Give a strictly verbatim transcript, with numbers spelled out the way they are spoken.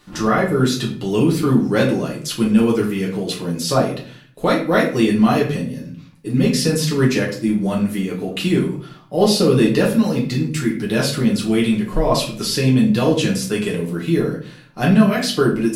drivers to blow through red lights when no other vehicles were in sight. Quite rightly, in my opinion. It makes sense to reject the one-vehicle queue. Also, they definitely didn't treat pedestrians waiting to cross with the same indulgence they get over here. I'm no expert, but it